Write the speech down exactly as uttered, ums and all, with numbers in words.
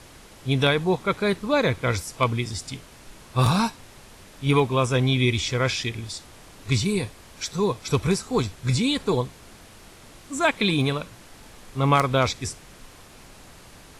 Не дай бог, какая тварь окажется поблизости. Ага. Его глаза неверяще расширились. Где? Что? Что происходит? Где это он? Заклинило. На мордашке